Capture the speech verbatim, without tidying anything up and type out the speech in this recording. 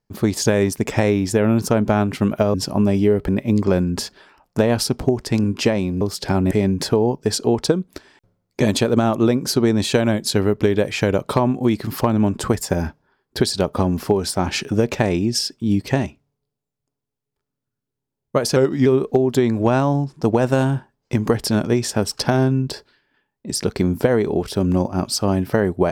For today's The K's, they're an unsigned band from Earls on their Europe and England. They are supporting Jamestown European tour this autumn. Go and check them out. Links will be in the show notes over at blue deck show dot com, or you can find them on Twitter, twitter.com forward slash The K's U K. Right, so you're all doing well. The weather, in Britain at least, has turned. It's looking very autumnal outside, very wet.